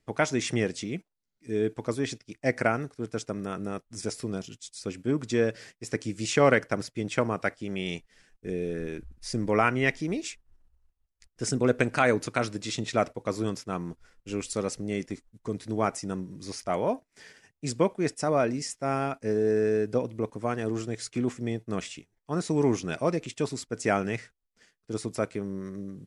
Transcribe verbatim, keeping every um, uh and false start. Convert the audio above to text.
po każdej śmierci pokazuje się taki ekran, który też tam na, na zwiastunach coś był, gdzie jest taki wisiorek tam z pięcioma takimi y, symbolami jakimiś. Te symbole pękają co każde dziesięć lat, pokazując nam, że już coraz mniej tych kontynuacji nam zostało. I z boku jest cała lista y, do odblokowania różnych skillów i umiejętności. One są różne, od jakichś ciosów specjalnych, które są całkiem